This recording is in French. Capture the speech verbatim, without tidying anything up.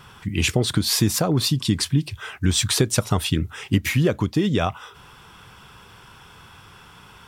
Et je pense que c'est ça aussi qui explique le succès de certains films. Et puis, à côté, il y a